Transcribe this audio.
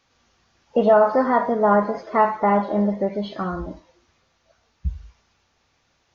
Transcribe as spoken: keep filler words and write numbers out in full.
It also had the largest cap badge in the British Army.